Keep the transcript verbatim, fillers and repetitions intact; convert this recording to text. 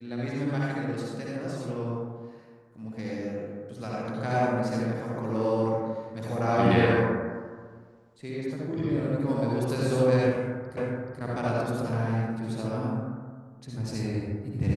la misma imagen de los setentas, solo como que pues la retocaron, hicieron mejor color, mejor audio. Yeah. Sí, está cool. Lo único que me gusta es ver qué, qué aparatos traen, que usaban. Se me hace interesante.